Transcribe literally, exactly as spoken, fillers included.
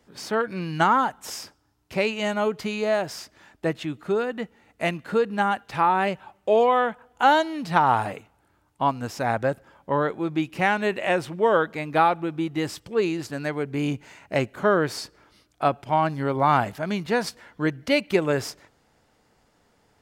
certain knots, K N O T S, that you could and could not tie or untie on the Sabbath, or it would be counted as work and God would be displeased and there would be a curse upon your life. I mean, just ridiculous